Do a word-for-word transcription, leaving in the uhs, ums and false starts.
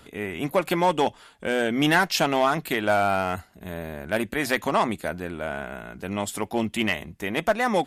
eh, in qualche modo eh, minacciano anche la, eh, la ripresa economica del, del nostro continente. Ne parliamo